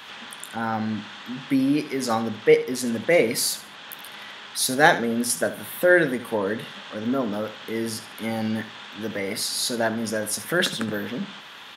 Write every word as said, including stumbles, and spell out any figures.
um, B is on the bit is in the bass, so that means that the third of the chord, or the middle note, is in the bass, so that means that it's the first inversion.